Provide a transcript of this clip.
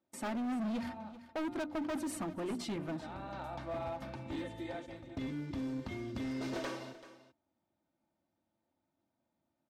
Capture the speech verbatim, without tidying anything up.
em unir outra composição coletiva.